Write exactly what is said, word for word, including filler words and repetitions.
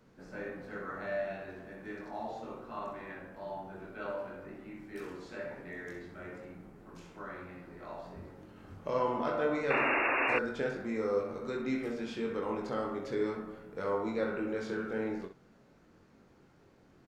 the Satan's ever had, and, and then also comment on the development that you feel the secondary is making from spring into the offseason. Um, I think we have had the chance to be a, a good defense this year, but only time can tell. Uh, we got to do necessary things.